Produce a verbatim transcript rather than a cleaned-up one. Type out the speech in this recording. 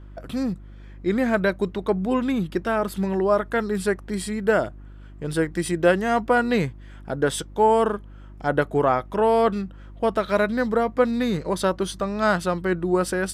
Hmm, ini ada kutu kebul nih, kita harus mengeluarkan insektisida. Insektisidanya apa nih? Ada skor, ada kurakron. Wah, takarannya berapa nih? Oh, satu setengah sampai dua cc.